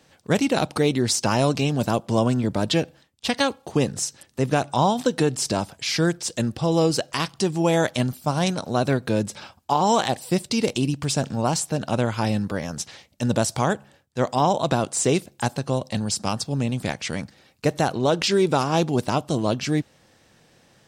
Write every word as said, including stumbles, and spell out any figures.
Ready to upgrade your style game without blowing your budget? Check out Quince. They've got all the good stuff, shirts and polos, activewear, and fine leather goods, all at fifty to eighty percent less than other high-end brands. And the best part? They're all about safe, ethical, and responsible manufacturing. Get that luxury vibe without the luxury.